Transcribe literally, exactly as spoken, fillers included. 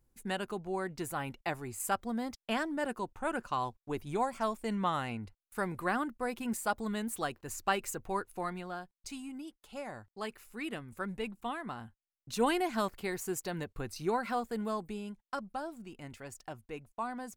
Medical Board designed every supplement and medical protocol with your health in mind. From groundbreaking supplements like the Spike Support Formula to unique care like Freedom from Big Pharma. Join a healthcare system that puts your health and well-being above the interest of Big Pharma's